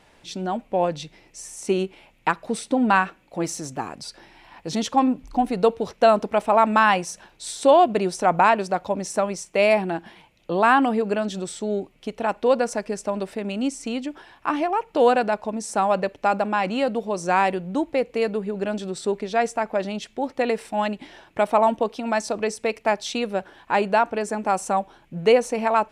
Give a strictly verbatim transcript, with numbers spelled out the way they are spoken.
A gente não pode se acostumar com esses dados. A gente convidou, portanto, para falar mais sobre os trabalhos da comissão externa lá no Rio Grande do Sul, que tratou dessa questão do feminicídio, a relatora da comissão, a deputada Maria do Rosário, do P T do Rio Grande do Sul, que já está com a gente por telefone para falar um pouquinho mais sobre a expectativa aí da apresentação desse relatório.